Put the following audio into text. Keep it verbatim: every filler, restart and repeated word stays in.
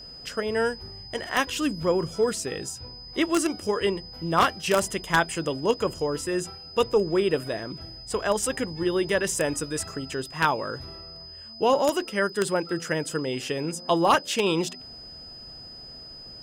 trainer and actually rode horses. It was important not just to capture the look of horses, but the weight of them, so Elsa could really get a sense of this creature's power. While all the characters went through transformations, a lot changed